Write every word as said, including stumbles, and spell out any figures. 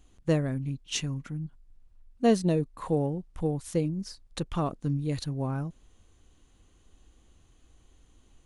They're only children. There's no call, poor things, to part them yet awhile.